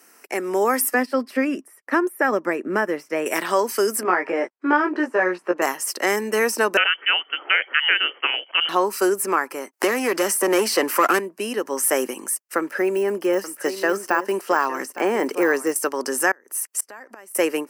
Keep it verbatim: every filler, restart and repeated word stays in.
and more special treats. Come celebrate Mother's Day at Whole Foods Market. Mom deserves the best, and there's no better. Whole Foods Market. They're your destination for unbeatable savings. From premium gifts From to show-stopping flowers show and flowers. irresistible desserts. Start by saving